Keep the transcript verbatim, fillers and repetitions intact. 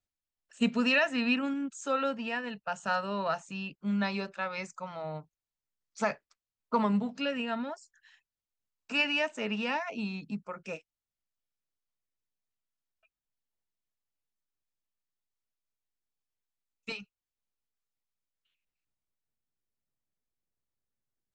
Si pudieras vivir un solo día del pasado así una y otra vez como, o sea, como en bucle, digamos, ¿qué día sería y, y por qué? Sí,